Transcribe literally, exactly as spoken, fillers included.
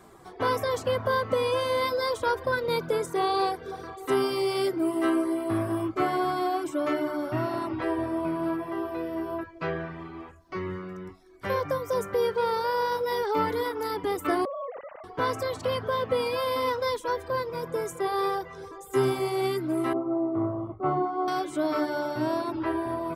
Пасажки побіли, шовку нетися, Сину Божому. Разом заспівали гори небеса, пасажки побіли, шовку нетися, Сину Божому.